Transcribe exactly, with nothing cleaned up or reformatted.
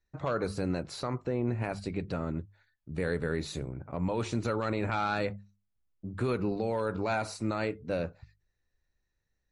partisan that something has to get done very, very soon. Emotions are running high. Good Lord, last night, the